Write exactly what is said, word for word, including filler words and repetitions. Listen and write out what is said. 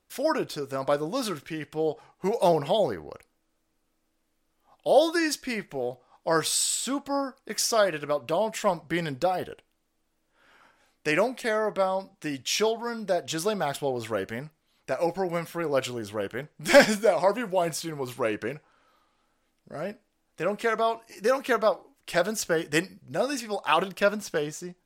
afforded to them by the lizard people who own Hollywood. All these people are super excited about Donald Trump being indicted. They don't care about the children that Ghislaine Maxwell was raping, that Oprah Winfrey allegedly is raping, that Harvey Weinstein was raping, right? They don't care about, they don't care about Kevin Spacey. They, none of these people outed Kevin Spacey.